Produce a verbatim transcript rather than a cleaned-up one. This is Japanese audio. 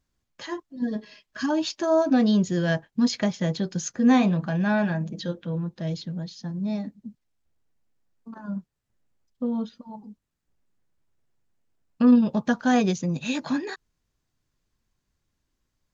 多分、買う人の人数はもしかしたらちょっと少ないのかななんてちょっと思ったりしましたね。うん、そうそう。うん、お高いですね。え、こんな